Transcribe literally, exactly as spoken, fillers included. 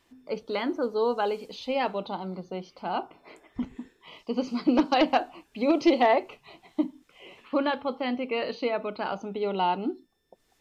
Ich glänze so, weil ich Shea-Butter im Gesicht habe. Das ist mein neuer Beauty-Hack. Hundertprozentige Shea-Butter aus dem Bioladen.